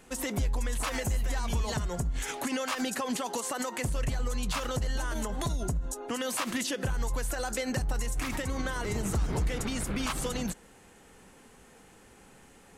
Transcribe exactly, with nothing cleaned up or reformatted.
Queste vie come il seme del diavolo Milano. Qui non è mica un gioco, sanno che sto real ogni giorno dell'anno. uh, Non è un semplice brano, questa è la vendetta descritta in un album. Esatto. Ok bis bis, sono in